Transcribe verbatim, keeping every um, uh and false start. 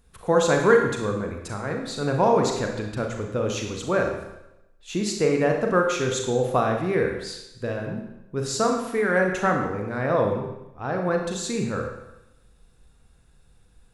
Of course, I've written to her many times, and have always kept in touch with those she was with. She stayed at the Berkshire School five years. Then, with some fear and trembling, I own, I went to see her.